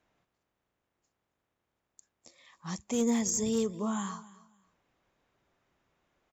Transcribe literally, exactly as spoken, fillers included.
А ты нас заебал!